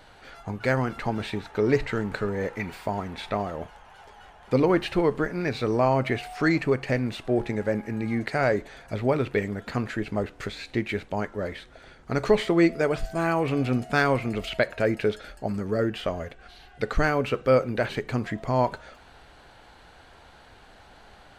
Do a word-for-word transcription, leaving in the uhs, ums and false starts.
on Geraint Thomas's glittering career in fine style. The Lloyd's Tour of Britain is the largest free-to-attend sporting event in the U K, as well as being the country's most prestigious bike race. And across the week there were thousands and thousands of spectators on the roadside. The crowds at Burton Dasset Country Park